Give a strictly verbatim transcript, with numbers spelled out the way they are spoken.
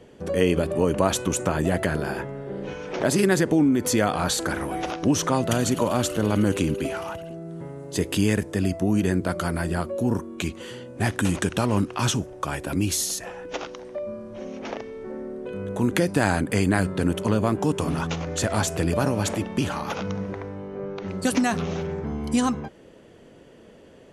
Eivät voi vastustaa jäkälää. Ja siinä se punnitsi ja askaroi. Uskaltaisiko astella mökin pihaan? Se kierteli puiden takana ja kurkki, näkyykö talon asukkaita missään. Kun ketään ei näyttänyt olevan kotona, se asteli varovasti pihaan. Jos minä ihan